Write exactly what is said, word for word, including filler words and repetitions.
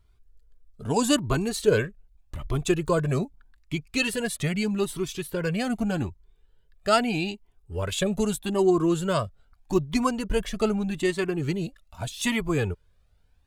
Roger Bannister ప్రపంచ రికార్డును కిక్కిరిసిన స్టేడియంలో సృష్టిస్తాడని అనుకున్నాను, కానీ వర్షం కురుస్తున్న ఓ రోజున కొద్దిమంది ప్రేక్షకుల ముందు చేసాడని విని ఆశ్చర్యపోయాను.